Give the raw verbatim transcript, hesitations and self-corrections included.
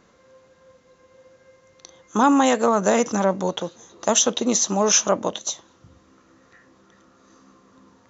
мама моя голодает на работу так что ты не сможешь работать